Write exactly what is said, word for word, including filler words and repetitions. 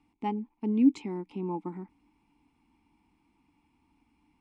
Then a new terror came over her.